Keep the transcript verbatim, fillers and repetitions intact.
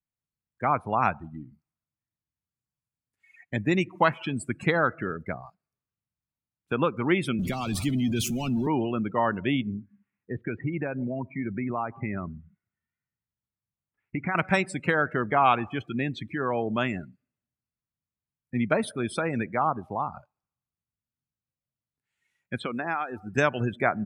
God's lied to you. And then he questions the character of God. He said, look, the reason God has given you this one rule in the Garden of Eden is because he doesn't want you to be like him. He kind of paints the character of God as just an insecure old man. And he basically is saying that God has lied. And so now, as the devil has gotten